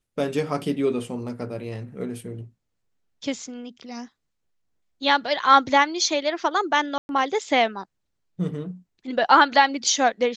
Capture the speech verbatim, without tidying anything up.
Bence hak ediyor da sonuna kadar yani. Öyle söyleyeyim. Kesinlikle. Ya böyle amblemli şeyleri falan ben normalde sevmem. Hı hı. Hani böyle amblemli tişörtleri,